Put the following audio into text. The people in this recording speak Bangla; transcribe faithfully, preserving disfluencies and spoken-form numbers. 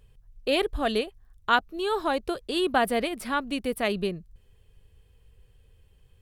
এর ফলে আপনিও হয়তো এই বাজারে ঝাঁপ দিতে চাইবেন।